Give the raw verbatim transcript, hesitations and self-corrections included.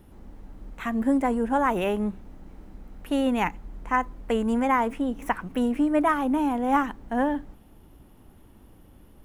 ทันเพิ่งจะอายุเท่าไหร่เองพี่เนี่ยถ้าปีนี้ไม่ได้พี่อีกสามปีพี่ไม่ได้แน่เลยอะเออ